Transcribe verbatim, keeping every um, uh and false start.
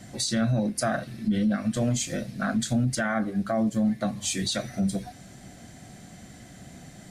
先后在绵阳中学、南充嘉陵高中等学校工作。